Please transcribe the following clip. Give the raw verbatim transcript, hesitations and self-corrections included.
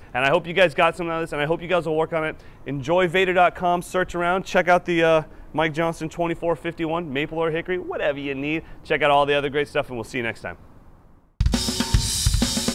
And I hope you guys got some out of this, and I hope you guys will work on it. Enjoy Vader dot com, search around, check out the uh, Mike Johnson twenty-four fifty-one, maple or hickory, whatever you need. Check out all the other great stuff, and we'll see you next time.